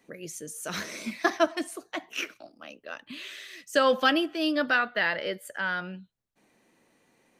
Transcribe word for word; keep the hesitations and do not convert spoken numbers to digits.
racist song. I was like, oh my God. So funny thing about that, it's, um,